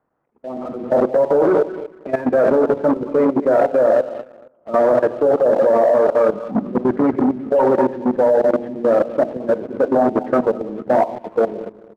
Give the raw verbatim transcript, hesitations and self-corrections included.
And uh, those are some of the things that uh, uh, I thought of uh, are, we're going to move forward into evolve into uh, something that is a bit longer term of the response.